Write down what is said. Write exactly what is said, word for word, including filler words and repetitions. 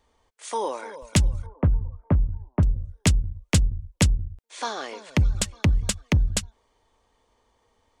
four, five,